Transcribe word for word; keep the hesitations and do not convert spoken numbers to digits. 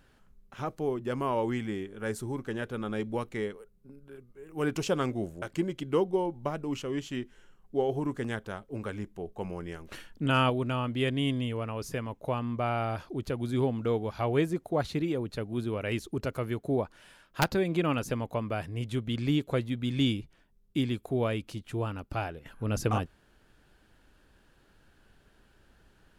Hapo jamaa wawili, Rais Uhuru Kenyatta na naibu wake, walitoshana nguvu, lakini kidogo bado ushawishi wa Uhuru Kenyatta ungalipo kwa maoni yangu. Na unawaambia nini wanaosema kwamba uchaguzi huo mdogo hawezi kuashiria uchaguzi wa rais utakavyokuwa? Hata wengine wanasema kwamba ni Jubilee kwa Jubilee ilikuwa ikichuana pale. Unasemaje?